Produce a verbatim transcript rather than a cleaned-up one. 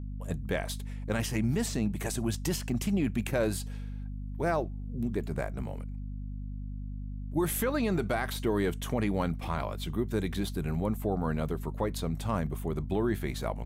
at best. And I say missing because it was discontinued because, well, we'll get to that in a moment. We're filling in the backstory of twenty-one Pilots, a group that existed in one form or another for quite some time before the Blurryface album